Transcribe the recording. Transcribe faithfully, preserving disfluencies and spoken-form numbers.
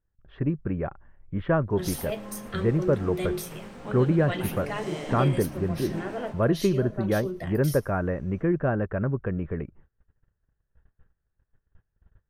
Sripriya, Isha Koppikar, Jennifer Lopez, க்ளோடியா Schiffer, Santhal என்று வரிசை வரிசையாய் இறந்த கால நிகழ்கால கனவு கன்னிகளை